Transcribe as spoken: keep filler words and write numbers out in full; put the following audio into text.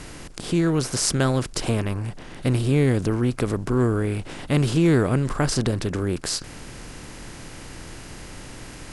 Here was the smell of tanning, and here the reek of a brewery, and here unprecedented reeks.